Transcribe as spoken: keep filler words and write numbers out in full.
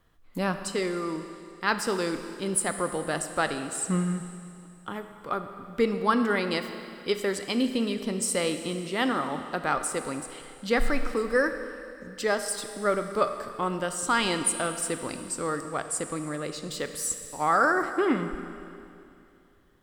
Yeah. To absolute inseparable best buddies. Mm-hmm. I, I've been wondering if, if there's anything you can say in general about siblings. Jeffrey Kluger just wrote a book on the science of siblings, or what sibling relationships are. Hmm.